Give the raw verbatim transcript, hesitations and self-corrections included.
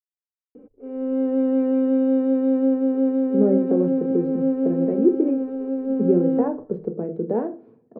Но из-за того, что ты со стороны родителей, делай так, поступай туда,